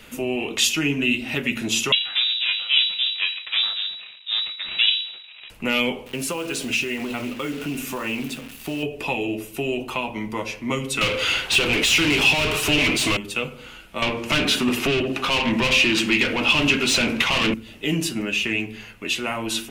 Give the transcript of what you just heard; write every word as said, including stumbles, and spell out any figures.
for extremely heavy construction. Now, inside this machine we have an open-framed, four-pole, four-carbon brush motor. So we have an extremely high-performance motor. Uh, thanks to the four carbon brushes, we get one hundred percent current into the machine, which allows for